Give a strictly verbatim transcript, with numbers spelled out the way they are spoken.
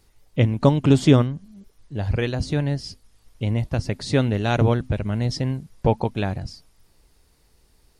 En conclusión, las relaciones en esta sección del árbol permanecen poco claras.